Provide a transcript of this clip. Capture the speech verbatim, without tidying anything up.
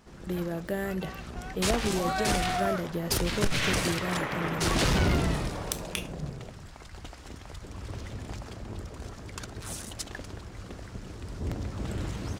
be Baganda era buli ajja mu Buganda gy'asooka okutegeera nti